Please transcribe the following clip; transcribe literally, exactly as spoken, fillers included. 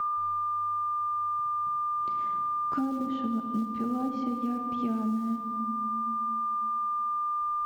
Кадышева напилася я пьяная.